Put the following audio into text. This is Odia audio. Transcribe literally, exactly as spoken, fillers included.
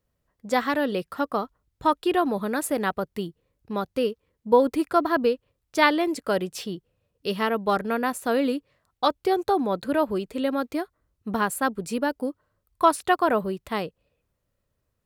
ଯାହାର ଲେଖକ ଫକୀରମୋହନ ସେନାପତି ମତେ ବୌଦ୍ଧିକ ଭାବେ ଚ୍ୟାଲେଞ୍ଜ କରିଛି, ଏହାର ବର୍ଣ୍ଣନା ଶୈଳୀ ଅତ୍ୟନ୍ତ ମଧୁର ହୋଇଥିଲେ ମଧ୍ୟ ଭାଷା ବୁଝିବାକୁ କଷ୍ଟକର ହୋଇଥାଏ।